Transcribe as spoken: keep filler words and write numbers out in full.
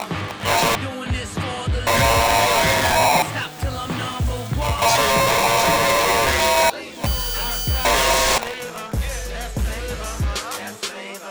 Doing this for the love. Stop till I'm number one.